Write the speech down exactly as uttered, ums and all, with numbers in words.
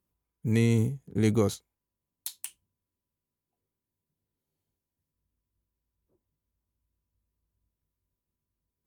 ní Lagos.